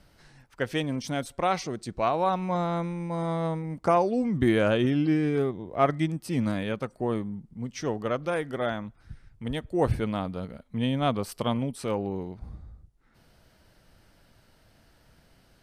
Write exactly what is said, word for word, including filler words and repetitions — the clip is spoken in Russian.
в кофейне начинают спрашивать, типа, а вам эм, эм, Колумбия или Аргентина? Я такой, мы что, в города играем? Мне кофе надо, мне не надо страну целую.